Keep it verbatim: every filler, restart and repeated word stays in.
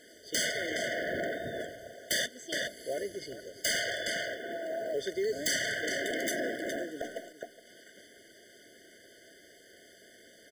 cuarenta y cinco. Positivo.